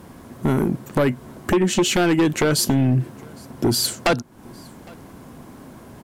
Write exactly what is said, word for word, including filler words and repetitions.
Uh, like, Peter's just trying to get dressed in this... Uh